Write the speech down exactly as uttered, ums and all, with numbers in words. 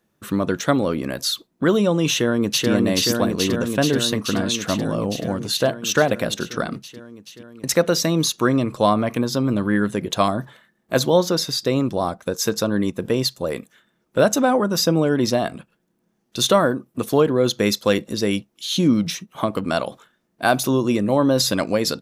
from other tremolo units, really only sharing its D N A slightly with the Fender synchronized tremolo or the Stratocaster trem. It's got the same spring and claw mechanism in the rear of the guitar, as well as a sustain block that sits underneath the bass plate, but that's about where the similarities end. To start, the Floyd Rose bass plate is a huge hunk of metal, absolutely enormous, and it weighs a